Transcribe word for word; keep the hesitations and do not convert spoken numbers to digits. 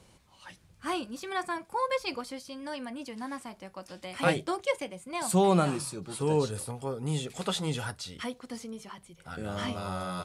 はい、はい、西村さん神戸市ご出身の今にじゅうななさいということで、はい、同級生ですね。そうなんですよ。僕たちそうです。にじゅう今年にじゅうはち。はい、今年にじゅうはちです。あら、はい、